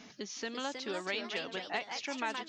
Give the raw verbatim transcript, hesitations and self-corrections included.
is similar to a ranger with extra magical